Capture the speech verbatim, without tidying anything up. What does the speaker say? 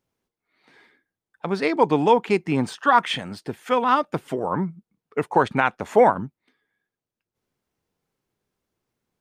I was able to locate the instructions to fill out the form, of course, not the form.